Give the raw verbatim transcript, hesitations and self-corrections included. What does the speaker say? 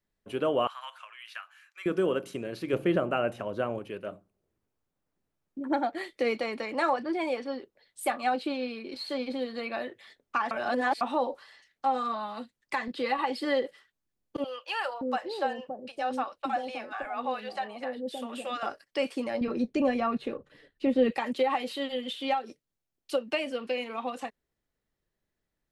我觉得我要好好考虑一下，那个对我的体能是一个非常大的挑战，我觉得。对对对，那我之前也是想要去试一试这个爬了，那时候呃，感觉还是嗯，因为我本身比较少锻炼嘛，然后就像你想所说的，对体能有一定的要求，就是感觉还是需要准备准备，然后才